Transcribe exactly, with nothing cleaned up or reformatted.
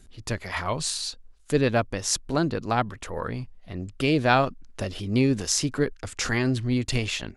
He took a house, fitted up a splendid laboratory, and gave out that he knew the secret of transmutation.